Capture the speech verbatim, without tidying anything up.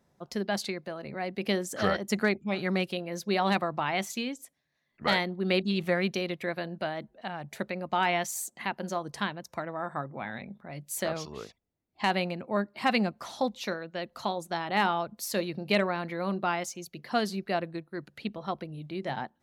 to the best of your ability, right? Because uh, it's a great point you're making is we all have our biases. Right. And we may be very data-driven, but uh, tripping a bias happens all the time. It's part of our hardwiring, right? So Absolutely. having an or having a culture that calls that out so you can get around your own biases because you've got a good group of people helping you do that